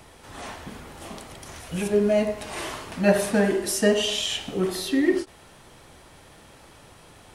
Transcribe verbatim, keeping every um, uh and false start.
Je vais mettre la feuille sèche au-dessus.